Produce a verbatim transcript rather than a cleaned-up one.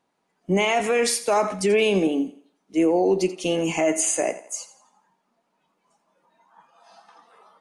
"Never stop dreaming," the old king had said.